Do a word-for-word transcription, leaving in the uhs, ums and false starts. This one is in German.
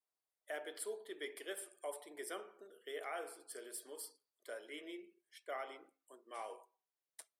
Er bezog den Begriff auf den gesamten Realsozialismus unter Lenin, Stalin und Mao.